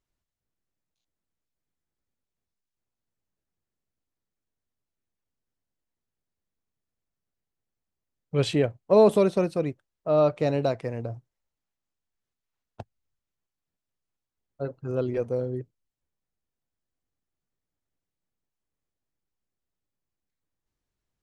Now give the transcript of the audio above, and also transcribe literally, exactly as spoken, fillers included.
Russia, ओ sorry sorry sorry, Canada Canada. अरे, फिसल गया था अभी।